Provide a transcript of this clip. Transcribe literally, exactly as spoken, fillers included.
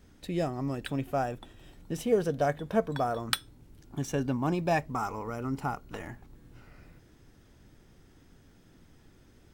too young. I'm only twenty-five. This here is a Doctor Pepper bottle. It says the money back bottle right on top there.